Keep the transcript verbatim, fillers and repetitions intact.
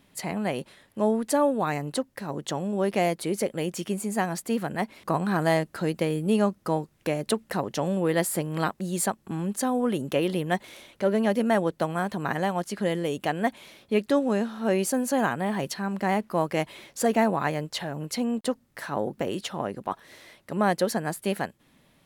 請嚟澳洲華人足球總會嘅主席李志堅先生啊 Stephen 呢講下呢佢哋呢一個嘅足球總會咧成立二十五週年紀念呢，究竟有啲咩活動啦？同埋呢，我知佢哋嚟緊呢亦都會去新西蘭呢係參加一個嘅世界華人長青足球比賽嘅噃。咁啊，早晨啊 Stephen。